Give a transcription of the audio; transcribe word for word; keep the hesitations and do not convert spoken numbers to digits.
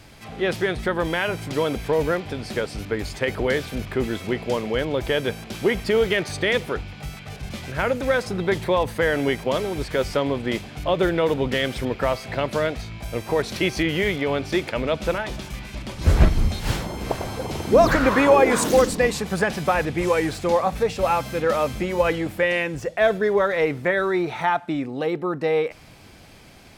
E S P N's Trevor Matich will join the program to discuss his biggest takeaways from the Cougars' Week one win. Look ahead to Week two against Stanford. And how did the rest of the Big twelve fare in Week one? We'll discuss some of the other notable games from across the conference. And, of course, T C U U N C coming up tonight. Welcome to B Y U Sports Nation, presented by the B Y U Store, official outfitter of B Y U fans everywhere. A very happy Labor Day.